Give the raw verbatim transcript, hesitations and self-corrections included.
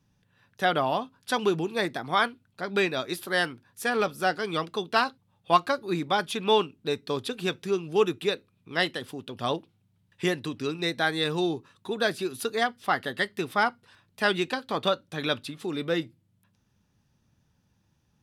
Theo đó, trong mười bốn ngày tạm hoãn, các bên ở Israel sẽ lập ra các nhóm công tác hoặc các ủy ban chuyên môn để tổ chức hiệp thương vô điều kiện ngay tại phủ Tổng thống. Hiện Thủ tướng Netanyahu cũng đang chịu sức ép phải cải cách tư pháp theo như các thỏa thuận thành lập chính phủ liên minh.